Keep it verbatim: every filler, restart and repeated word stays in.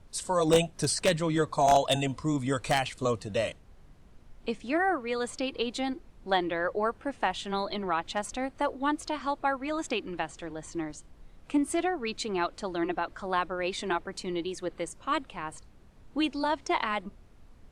for a link to schedule your call and improve your cash flow today. If you're a real estate agent, lender, or professional in Rochester that wants to help our real estate investor listeners, consider reaching out to learn about collaboration opportunities with this podcast. We'd love to add